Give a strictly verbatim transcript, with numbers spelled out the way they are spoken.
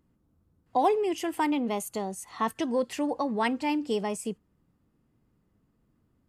All mutual fund investors have to go through a one-time K Y C.